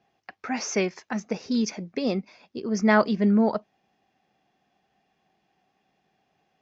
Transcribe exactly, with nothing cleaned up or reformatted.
Oppressive as the heat had been, it was now even more